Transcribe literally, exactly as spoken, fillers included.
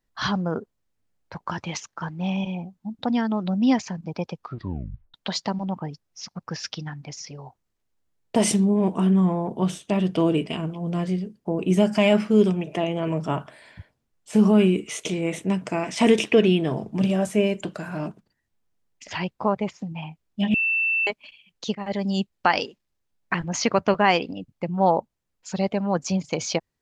ハムとかですかね。本当にあの飲み屋さんで出てくる、ちょっとしたものがすごく好きなんですよ。私も、あの、おっしゃる通りで、あの、同じ、こう、居酒屋フードみたいなのが、すごい好きです。なんか、シャルキュトリーの盛り合わせとか、最高ですね。やり気軽に一杯、あの仕事帰りに行っても、それでもう人生幸